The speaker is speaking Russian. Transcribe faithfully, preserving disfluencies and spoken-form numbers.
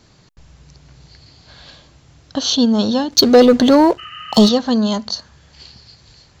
афина я тебя люблю а ева нет